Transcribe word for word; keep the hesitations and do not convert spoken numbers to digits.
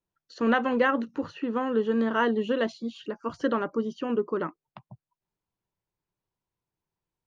Son avant-garde poursuivant le général Jellachich l'a forcé dans la position de Kolin.